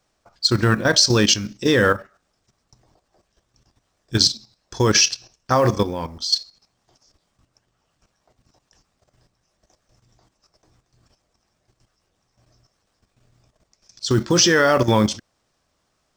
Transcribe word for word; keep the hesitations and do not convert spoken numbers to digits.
So during exhalation, air is pushed out of the lungs. So we push air out of the lungs